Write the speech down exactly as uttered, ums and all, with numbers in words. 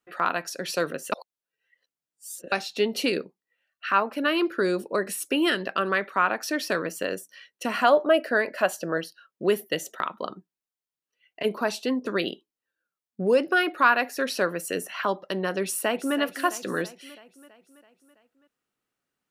products or services. Question two, how can I improve or expand on my products or services to help my current customers with this problem? And question three, would my products or services help another segment of customers?